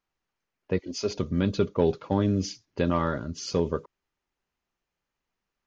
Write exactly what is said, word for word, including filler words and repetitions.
They consist of minted gold coins, dinar and silver coins.